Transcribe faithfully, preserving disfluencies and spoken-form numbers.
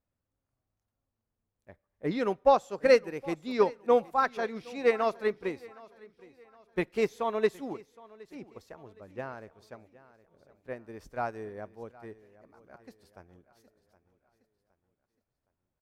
Ecco. E io non posso credere che Dio non faccia riuscire le nostre imprese, perché sono le sue. Sì, possiamo sbagliare, possiamo prendere strade a volte, ma questo sta nel...